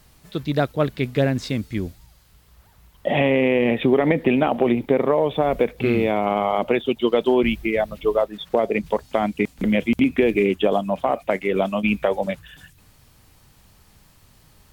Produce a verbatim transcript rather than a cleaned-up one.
ti dà qualche garanzia in più? Eh, sicuramente il Napoli per rosa, perché mm. ha preso giocatori che hanno giocato in squadre importanti in Premier League, che già l'hanno fatta, che l'hanno vinta come